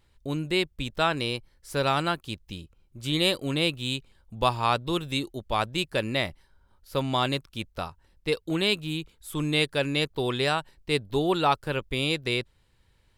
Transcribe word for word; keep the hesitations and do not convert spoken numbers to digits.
उं'दे पिता ने सराह्‌ना कीती जि'नें उ'नें गी बहादुर दी उपाधि कन्नै सम्मानत कीता ते उ'नें गी सुन्ने कन्नै तोलेआ ते दो लक्ख रपेंऽ दे